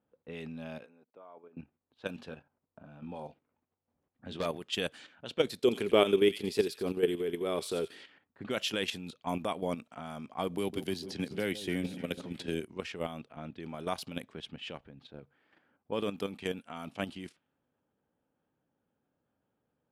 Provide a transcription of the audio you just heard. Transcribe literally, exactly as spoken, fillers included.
in, uh, in the Darwin Centre uh, Mall as well, which uh, I spoke to Duncan about in the week, and he said it's gone really, really well. So congratulations on that one. Um, I will be visiting it very soon when I come to rush around and do my last minute Christmas shopping. So well done, Duncan, and thank you